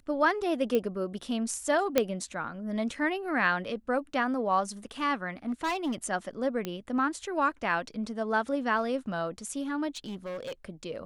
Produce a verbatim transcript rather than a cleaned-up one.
But one day the Gigaboo became so big and strong that in turning around it broke down the walls of the cavern, and finding itself at liberty, the monster walked out into the lovely Valley of Mo to see how much evil it could do.